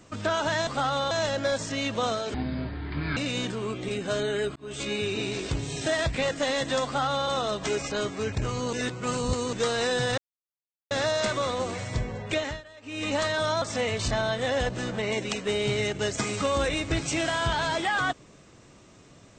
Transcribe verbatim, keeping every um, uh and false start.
उठा है खाए नसीबा रूठी हर खुशी, देखे थे जो ख्वाब सब टूट टूट गए। वो कह रही है आपसे शायद मेरी बेबसी, कोई बिछड़ा या